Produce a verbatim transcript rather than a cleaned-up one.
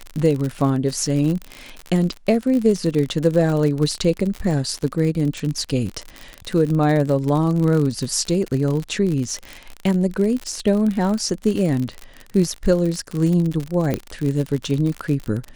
they were fond of saying, and every visitor to the valley was taken past the great entrance gate to admire the long rows of stately old trees and the great stone house at the end, whose pillars gleamed white through the Virginia creeper